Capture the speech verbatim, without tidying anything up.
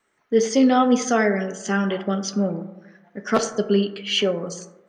The tsunami sirens sounded once more across the bleak shores.